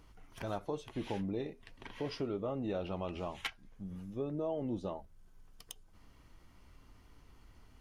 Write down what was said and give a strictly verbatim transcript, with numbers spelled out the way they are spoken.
Quand la fosse fut comblée, Fauchelevent dit à Jean Valjean: — Venons-nous-en.